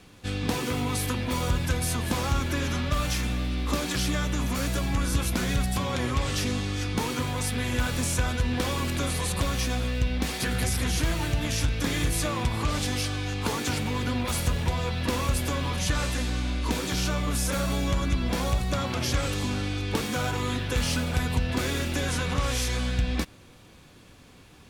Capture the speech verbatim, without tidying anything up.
Будемо з тобою танцювати до ночі. Хочеш, я дивитимусь завжди в твої очі. Будемо сміятися, немов хтось лоскоче. Тільки скажи мені, що ти цього хочеш. Хочеш, будемо з тобою просто мовчати. Хочеш, аби все було немов на початку. Подарую те, що не купити за гроші.